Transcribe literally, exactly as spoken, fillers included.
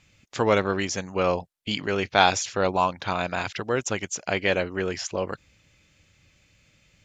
for whatever reason, will beat really fast for a long time afterwards. Like it's, I get a really slow